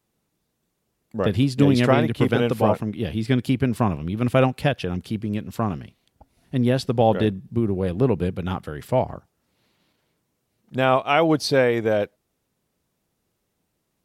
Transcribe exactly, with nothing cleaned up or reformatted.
Right. That he's doing yeah, he's everything to, to prevent the ball front. from... Yeah, he's going to keep it in front of him. Even if I don't catch it, I'm keeping it in front of me. And yes, the ball okay. did boot away a little bit, but not very far. Now, I would say that